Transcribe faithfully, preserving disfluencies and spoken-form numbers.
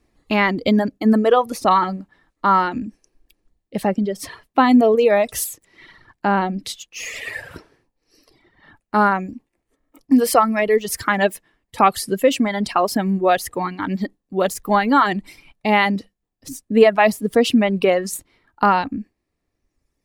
And in the in the middle of the song, um, if I can just find the lyrics, um, um, the songwriter just kind of talks to the fisherman and tells him what's going on, what's going on, and the advice the fisherman gives, um,